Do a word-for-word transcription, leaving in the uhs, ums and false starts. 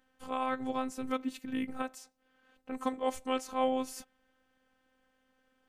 fragen, woran es denn wirklich gelegen hat, dann kommt oftmals raus,